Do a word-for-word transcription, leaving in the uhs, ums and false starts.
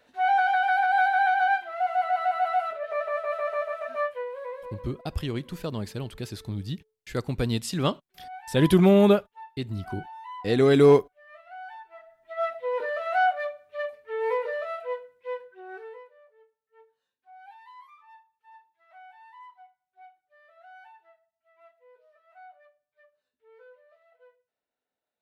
On peut a priori tout faire dans Excel, en tout cas c'est ce qu'on nous dit. Je suis accompagné de Sylvain. Salut tout le monde. Et de Nico. Hello, hello.